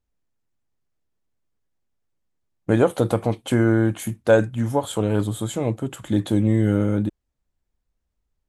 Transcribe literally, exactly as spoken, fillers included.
Mais d'ailleurs, t'as, t'as pen- tu, tu t'as dû voir sur les réseaux sociaux un peu toutes les tenues euh, des...